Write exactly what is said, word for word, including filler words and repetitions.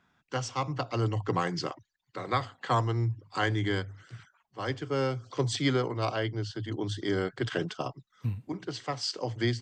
Das haben wir alle noch gemeinsam. Danach kamen einige weitere Konzile und Ereignisse, die uns eher getrennt haben. Mhm. Und es fasst auch wes